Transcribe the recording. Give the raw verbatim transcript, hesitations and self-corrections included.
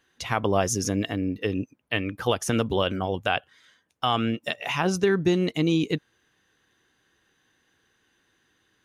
metabolizes and, and, and, and collects in the blood and all of that. Um, has there been any